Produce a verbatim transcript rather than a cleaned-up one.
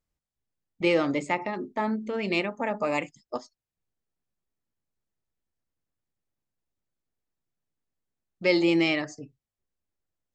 ¿De dónde sacan tanto dinero para pagar estas cosas? Del dinero, sí.